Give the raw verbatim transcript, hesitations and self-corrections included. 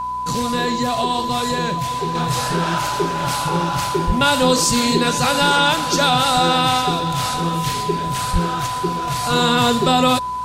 خونه ی آقای منو سینه زنم کرد برای